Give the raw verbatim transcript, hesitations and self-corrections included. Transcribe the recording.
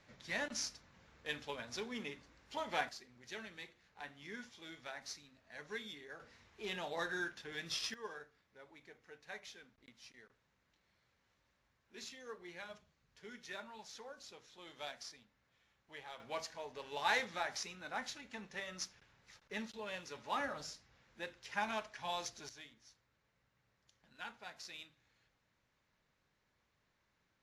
against influenza, we need flu vaccine. We generally make a new flu vaccine every year in order to ensure that we get protection each year. This year we have two general sorts of flu vaccine. We have what's called the live vaccine that actually contains influenza virus that cannot cause disease. And that vaccine